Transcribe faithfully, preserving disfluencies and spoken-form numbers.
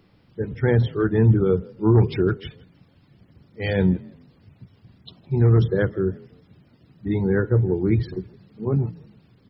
that transferred into a rural church. And he noticed after being there a couple of weeks, it wasn't